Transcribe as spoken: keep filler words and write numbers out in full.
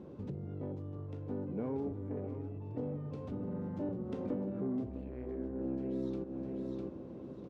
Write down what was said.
No pity. Who cares?